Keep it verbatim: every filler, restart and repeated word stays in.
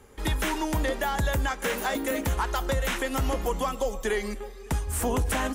Full time